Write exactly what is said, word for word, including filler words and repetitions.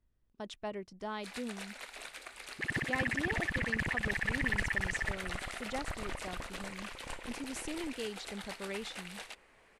Much better to die doomed. The idea of giving public readings from the story suggested itself to him, and he was soon engaged in preparation.